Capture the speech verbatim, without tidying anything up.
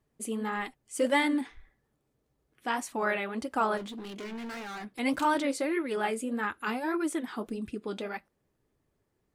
seen that. So then, fast forward, I went to college, majoring in I R. And in college, I started realizing that I R wasn't helping people direct